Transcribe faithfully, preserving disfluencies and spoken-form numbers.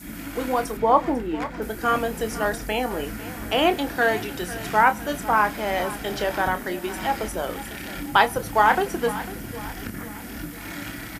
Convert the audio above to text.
We want to welcome you to the Common Sense Nurse family and encourage you to subscribe to this podcast and check out our previous episodes. By subscribing to this